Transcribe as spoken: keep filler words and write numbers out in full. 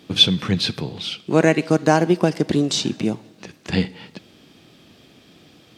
of some principles. Vorrei ricordarvi qualche principio. They,